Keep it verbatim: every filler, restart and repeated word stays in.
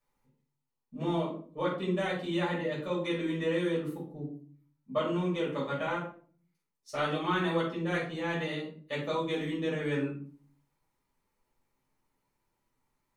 mo wattindaki yahde e kawgel winderewel fukku bannungel tokata Sadio Mane wattindaki yahde e kawgel winderewel